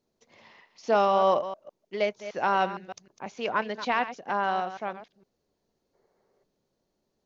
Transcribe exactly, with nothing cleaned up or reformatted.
So let's, um, I see on the chat uh, from